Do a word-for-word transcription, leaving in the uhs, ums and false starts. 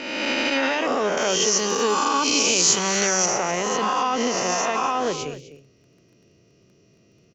approaches include computational neuroscience and cognitive psychology.